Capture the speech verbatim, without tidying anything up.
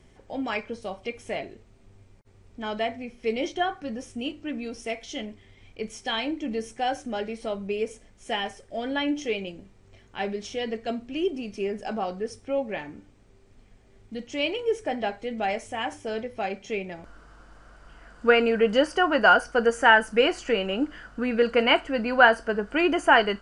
or Microsoft Excel. Now that we've finished up with the sneak preview section, it's time to discuss Multisoft Base SaaS online training. I will share the complete details about this program. The training is conducted by a SaaS certified trainer. When you register with us for the SaaS Base training, we will connect with you as per the pre-decided